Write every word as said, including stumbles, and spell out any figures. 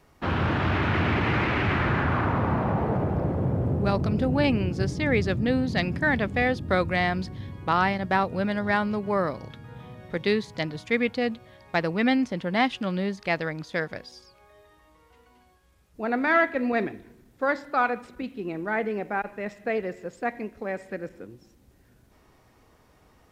Welcome to Wings, a series of news and current affairs programs by and about women around the world, produced and distributed by the Women's International News Gathering Service. When American women first started speaking and writing about their status as second-class citizens,